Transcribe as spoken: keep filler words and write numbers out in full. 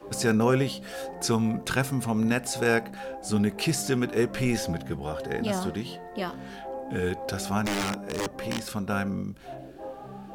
Du hast ja neulich zum Treffen vom Netzwerk so eine Kiste mit L Ps mitgebracht, erinnerst ja. du dich? Ja. Äh, das waren ja L Ps von deinem